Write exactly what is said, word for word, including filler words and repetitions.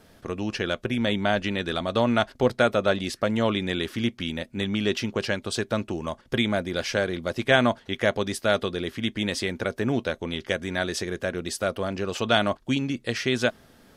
Produce la prima immagine della Madonna portata dagli spagnoli nelle Filippine nel millecinquecentosettantuno. Prima di lasciare il Vaticano, il capo di Stato delle Filippine si è intrattenuta con il cardinale segretario di Stato Angelo Sodano, quindi è scesa